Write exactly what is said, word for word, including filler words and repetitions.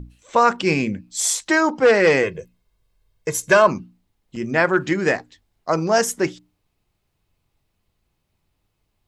fucking stupid. It's dumb. You never do that unless the